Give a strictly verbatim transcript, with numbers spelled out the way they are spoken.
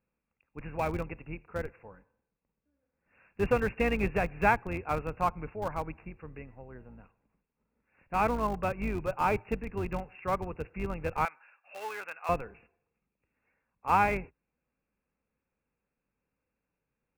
which is why we don't get to keep credit for it. This understanding is exactly, as I was talking before, how we keep from being holier than thou. Now, I don't know about you, but I typically don't struggle with the feeling that I'm holier than others. I